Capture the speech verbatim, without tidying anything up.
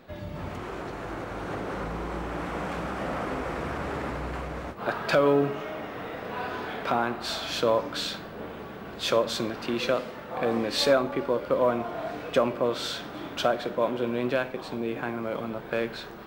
A towel, pants, socks, shorts and the t-shirt, and there's certain people have put on jumpers, tracksuit bottoms and rain jackets and they hang them out on their pegs.